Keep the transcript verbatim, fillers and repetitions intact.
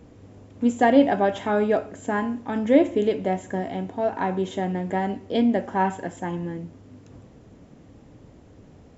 we studied about Chao Yoke San Andre Filipe Desker and Paul Abisheganaden in the class assignment